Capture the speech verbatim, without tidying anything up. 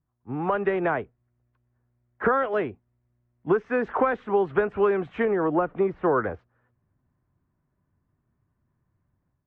Monday night. Currently, listed as questionable is Vince Williams Junior with left knee soreness.